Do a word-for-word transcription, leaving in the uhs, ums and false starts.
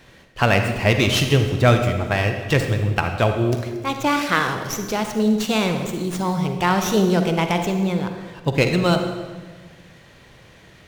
他来自台北市政府教育局，麻烦 Jasmine 跟我们打个招呼。大家好，我是 Jasmine Chen， 我是一聪，很高兴又跟大家见面了。OK， 那么